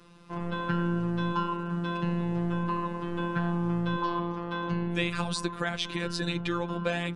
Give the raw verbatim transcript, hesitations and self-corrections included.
They house the crash kits in a durable bag.